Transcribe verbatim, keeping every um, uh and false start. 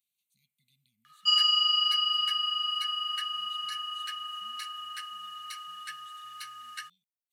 Seit Beginn der Messung